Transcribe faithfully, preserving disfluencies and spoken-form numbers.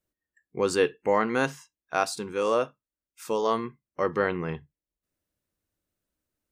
Was it Bournemouth, Aston Villa, Fulham, or Burnley?